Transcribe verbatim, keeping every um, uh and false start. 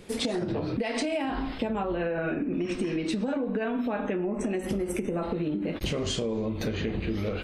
centru. De aceea, Kemal Mehtiyevici, vă rugăm foarte mult să ne spuneți câteva cuvinte. Çok sağ olun, teşekkürler.